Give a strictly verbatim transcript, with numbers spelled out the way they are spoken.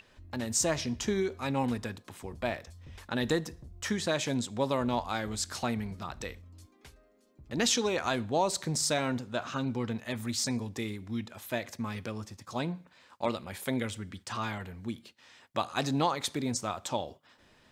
And then session two, I normally did before bed. And I did two sessions whether or not I was climbing that day. Initially, I was concerned that hangboarding every single day would affect my ability to climb, or that my fingers would be tired and weak, but I did not experience that at all.